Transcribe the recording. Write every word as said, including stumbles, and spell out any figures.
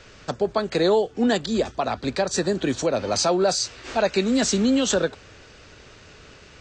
Zapopan creó una guía para aplicarse dentro y fuera de las aulas para que niñas y niños se reconozcan